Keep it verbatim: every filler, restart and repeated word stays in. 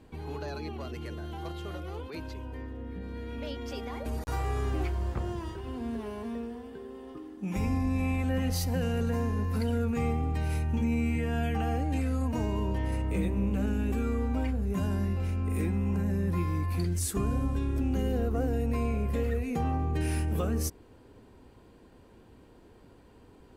കൂടെ ഇറങ്ങി പോവാൻ നിൽക്കണ്ട, കുറച്ചുകൂടെ വെയിറ്റ് ചെയ്യും. വെയിറ്റ് ചെയ്താൽ നീലശലഭമേ നീയണയുമോ എന്നരുമയായി എന്നരികിൽ സ്വപ്നവനികയും വസ്